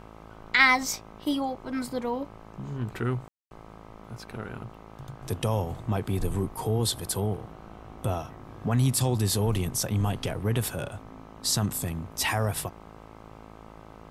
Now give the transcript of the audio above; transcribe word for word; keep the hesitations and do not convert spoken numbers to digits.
as he opens the door. Mm, true. Let's carry on. The doll might be the root cause of it all, but when he told his audience that he might get rid of her, something terrifying